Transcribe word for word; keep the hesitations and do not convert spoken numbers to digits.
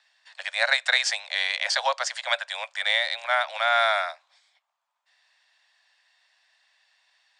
el que tiene ray tracing, eh, ese juego específicamente tiene, tiene una, una